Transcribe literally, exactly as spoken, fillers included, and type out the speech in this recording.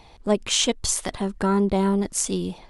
like ships that have gone down at sea.